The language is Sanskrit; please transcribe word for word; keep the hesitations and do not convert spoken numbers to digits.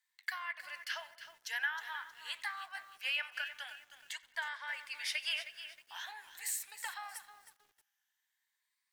कार्ड् वृद्धौ जनाः एतावत् व्ययं कर्तुं युक्ताः इति विषये अहं विस्मितः अस्मि।